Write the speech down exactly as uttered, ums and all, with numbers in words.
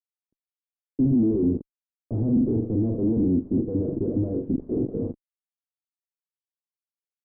Mm-hmm. I hadn't also another woman since I met the American daughter.